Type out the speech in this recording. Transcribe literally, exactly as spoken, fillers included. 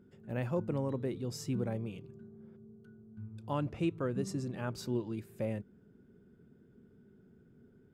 and I hope in a little bit you'll see what I mean. On paper, this is an absolutely fantastic